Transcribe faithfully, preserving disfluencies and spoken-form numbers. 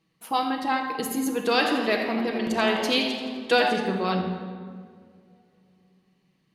Vormittag ist diese Bedeutung der Komplementarität deutlich geworden.